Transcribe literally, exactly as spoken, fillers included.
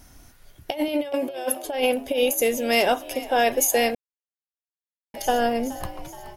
Any number of playing pieces may occupy the same time.